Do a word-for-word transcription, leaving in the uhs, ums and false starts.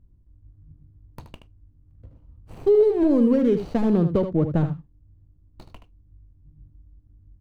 Full moon wey dey shine on top water.